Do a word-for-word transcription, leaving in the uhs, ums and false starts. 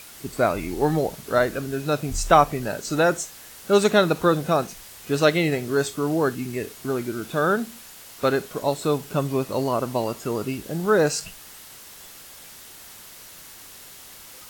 its value or more, right? I mean, there's nothing stopping that. So that's those are kind of the pros and cons. Just like anything, risk reward, you can get really good return, but it also comes with a lot of volatility and risk.